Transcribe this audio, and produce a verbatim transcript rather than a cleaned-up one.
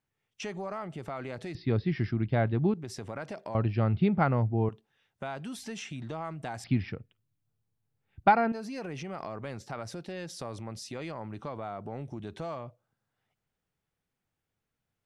چه گوارا هم که فعالیت‌های سیاسیش شروع کرده بود به سفارت آرژانتین پناه برد و دوستش هیلدا هم دستگیر شد. براندازی رژیم آربنز توسط سازمان سیای آمریکا و با اون کودتا